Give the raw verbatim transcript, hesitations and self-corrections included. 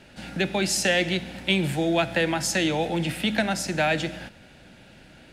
Depois segue em voo até Maceió, onde fica na cidade